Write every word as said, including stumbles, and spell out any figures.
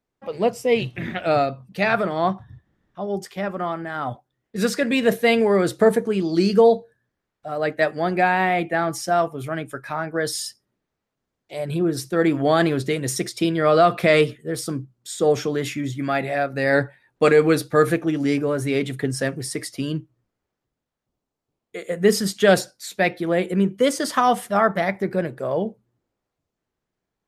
But let's say uh, Kavanaugh, how old's Kavanaugh now? Is this going to be the thing where it was perfectly legal? Uh, like that one guy down south was running for Congress and he was thirty-one. He was dating a sixteen-year-old. Okay, there's some social issues you might have there, but it was perfectly legal as the age of consent was sixteen. It, this is just speculate. I mean, this is how far back they're going to go.